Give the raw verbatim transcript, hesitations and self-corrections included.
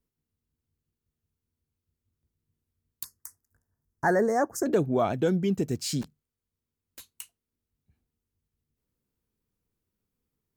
Alale ya kusa dahuwa don Binta ta ci.